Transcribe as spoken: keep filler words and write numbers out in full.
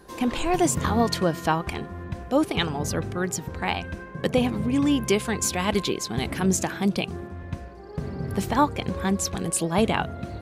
Compare this owl to a falcon. Both animals are birds of prey, but they have really different strategies when it comes to hunting. The falcon hunts when it's light out,